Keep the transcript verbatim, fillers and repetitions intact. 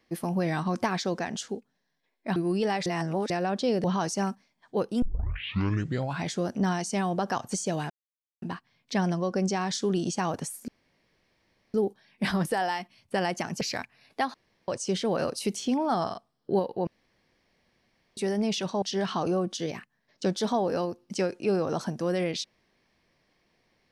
峰会，然后大受感触。然后如一来聊聊这个，我好像我应里边我还说，那先让我把稿子写完吧，这样能够更加梳理一下我的思路，然后再来再来讲这事儿。但我其实我有去听了，我我觉得那时候之好幼稚呀，就之后我又就又有了很多的认识。